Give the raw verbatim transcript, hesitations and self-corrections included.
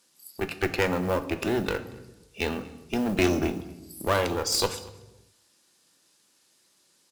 which became a market leader in in-building wireless software.